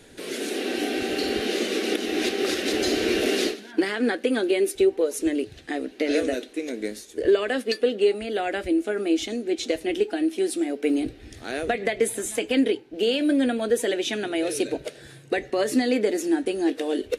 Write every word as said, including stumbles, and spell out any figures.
I have nothing against you personally, I would tell I you that. I have nothing against you. A lot of people gave me a lot of information which definitely confused my opinion. But that is the secondary. Game is the selection. But personally, there is nothing at all.